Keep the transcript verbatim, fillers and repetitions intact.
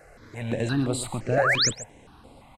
اللي اذاني بس كنت هأذي كنت